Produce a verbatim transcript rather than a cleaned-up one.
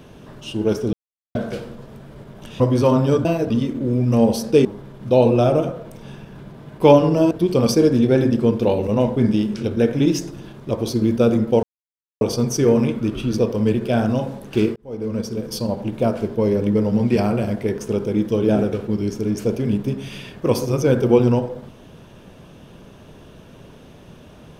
sul resto del pianeta. Ho bisogno di uno stable dollar con tutta una serie di livelli di controllo, no? Quindi le blacklist, la possibilità di imporre sanzioni decise dal Stato americano che poi devono essere, sono applicate poi a livello mondiale, anche extraterritoriale dal punto di vista degli Stati Uniti, però sostanzialmente vogliono